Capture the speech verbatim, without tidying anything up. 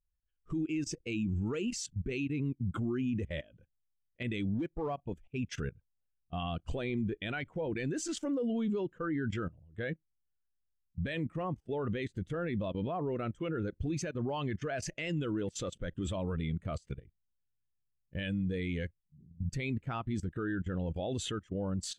who is a race-baiting greedhead and a whipper-up of hatred, uh, claimed, and I quote, and this is from the Louisville Courier-Journal, okay? Ben Crump, Florida-based attorney, blah, blah, blah, wrote on Twitter that police had the wrong address and the real suspect was already in custody. And they uh, obtained copies, the Courier-Journal, of all the search warrants